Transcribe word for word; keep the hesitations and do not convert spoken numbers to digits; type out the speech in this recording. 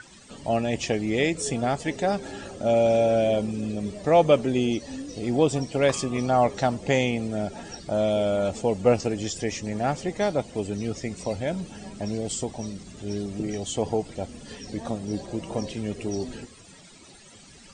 on H I V AIDS in Africa. Um, probably he was interested in our campaign uh, for birth registration in Africa. That was a new thing for him, and we also con we also hope that we, con we could continue to